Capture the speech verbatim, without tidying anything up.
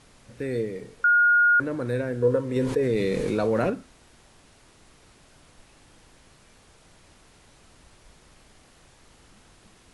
de buena manera en un ambiente laboral.